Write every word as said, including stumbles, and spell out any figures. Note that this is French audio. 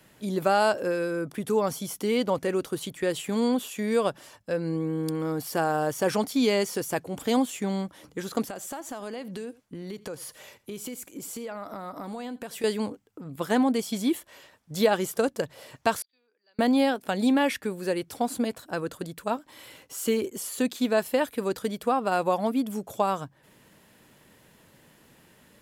Il va euh, plutôt insister dans telle autre situation sur euh, sa, sa gentillesse, sa compréhension, des choses comme ça. Ça, ça relève de l'éthos. Et c'est, c'est un, un, un moyen de persuasion vraiment décisif, dit Aristote, parce que la manière, enfin, l'image que vous allez transmettre à votre auditoire, c'est ce qui va faire que votre auditoire va avoir envie de vous croire.